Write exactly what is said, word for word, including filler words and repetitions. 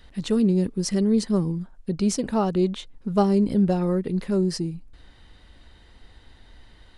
Adjoining it was Henry's home, a decent cottage, vine-embowered and cozy.